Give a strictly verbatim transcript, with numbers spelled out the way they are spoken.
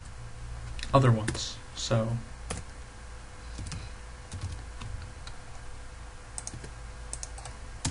other ones. So